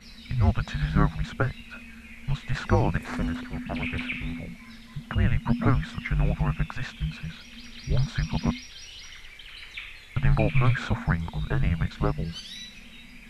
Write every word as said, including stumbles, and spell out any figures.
In order to deserve respect, must discard its sinister apologies for evil. It clearly proposed such an order of existences, one super that involved no suffering on any of its levels.